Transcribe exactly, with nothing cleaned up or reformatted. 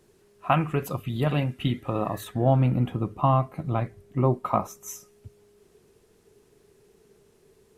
Hundreds of yelling people are swarming into the park like locusts.